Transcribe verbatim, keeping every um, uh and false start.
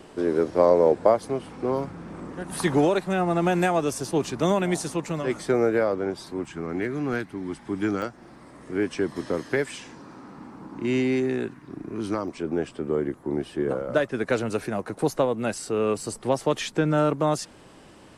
Евентуална опасност, но... Както си говорихме, ама на мен няма да се случи. Дано не ми се случи на мен. Всеки се надява да не се случи на него, но ето господина вече е потърпевш и знам, че днес ще дойде комисия. Да, дайте да кажем за финал. Какво става днес с това свлачище на Арбанаси?